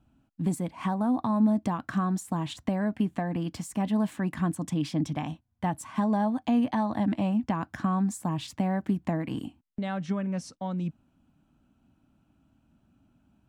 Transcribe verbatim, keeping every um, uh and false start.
Visit helloalma.com slash therapy30 to schedule a free consultation today. That's helloalma.com slash therapy30. Now joining us on the